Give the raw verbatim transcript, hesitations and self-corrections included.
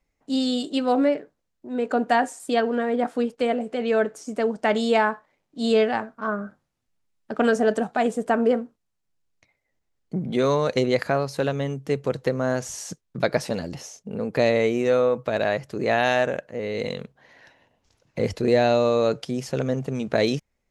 Y, y vos me, me contás si alguna vez ya fuiste al exterior, si te gustaría ir a, a, a conocer otros países también. Yo he viajado solamente por temas vacacionales. Nunca he ido para estudiar. Eh, he estudiado aquí solamente en mi país.